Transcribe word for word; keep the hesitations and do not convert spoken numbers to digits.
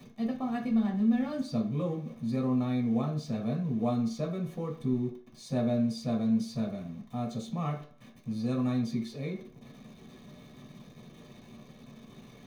Ito po ang ating mga numerals. Sa Globe, zero nine one seven one seven four two seven seven seven. At sa Smart, zero nine six eight